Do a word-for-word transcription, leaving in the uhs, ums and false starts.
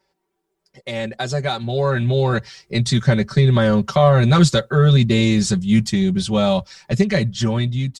And as I got more and more into kind of cleaning my own car, and that was the early days of YouTube as well. I think I joined YouTube